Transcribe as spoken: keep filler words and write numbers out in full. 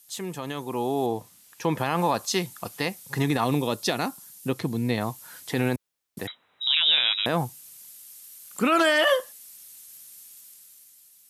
아침 저녁으로 좀 변한 것 같지? 어때? 근육이 나오는 것 같지 않아? 이렇게 묻네요. 제 눈엔 네. 그러네.